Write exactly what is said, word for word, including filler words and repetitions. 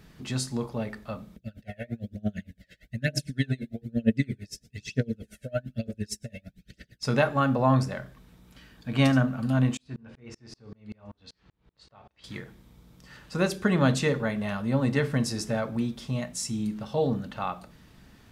just look like a, a diagonal line. And that's really what we want to do, is, is show the front of this thing. So that line belongs there. Again, I'm, I'm not interested in the faces, so maybe I'll just stop here. So that's pretty much it right now. The only difference is that we can't see the hole in the top.